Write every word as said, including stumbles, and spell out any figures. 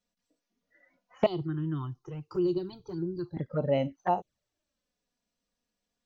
Fermano inoltre collegamenti a lunga percorrenza